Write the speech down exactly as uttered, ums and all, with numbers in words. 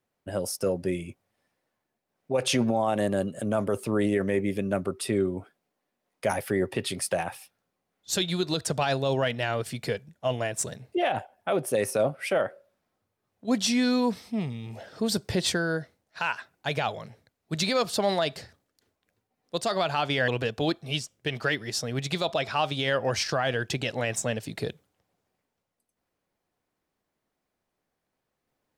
he'll still be what you want in a, a number three or maybe even number two guy for your pitching staff. So you would look to buy low right now if you could on Lance Lynn? Yeah, I would say so. Sure. Would you, hmm, who's a pitcher? Ha, I got one. Would you give up someone like, we'll talk about Javier a little bit, but he's been great recently. Would you give up like Javier or Strider to get Lance Lynn if you could?